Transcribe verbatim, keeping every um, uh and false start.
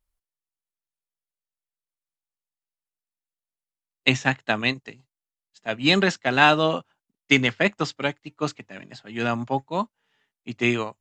Exactamente. Está bien rescalado, tiene efectos prácticos que también eso ayuda un poco. Y te digo,